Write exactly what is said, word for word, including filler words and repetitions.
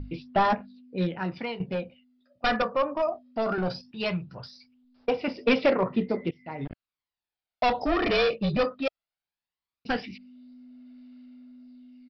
estar eh, al frente. Cuando pongo por los tiempos, ese, ese rojito que está ahí, ocurre y yo quiero